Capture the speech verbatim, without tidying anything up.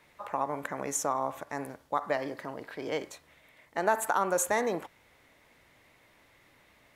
What problem can we solve and what value can we create? And that's the understanding.